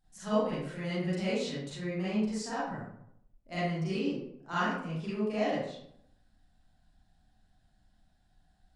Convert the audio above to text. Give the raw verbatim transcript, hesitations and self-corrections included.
hoping for an invitation to remain to supper. And indeed, I think he will get it.